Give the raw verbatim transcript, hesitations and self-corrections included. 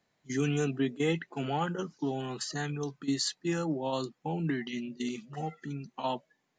Union Brigade Commander clone of Samuel P. Speer was wounded in the mopping up.